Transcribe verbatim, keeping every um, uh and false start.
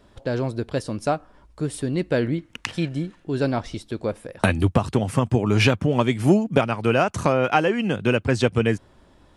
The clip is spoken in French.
L'agence de presse Onsa que ce n'est pas lui qui dit aux anarchistes quoi faire. Nous partons enfin pour le Japon avec vous, Bernard Delattre, à la une de la presse japonaise.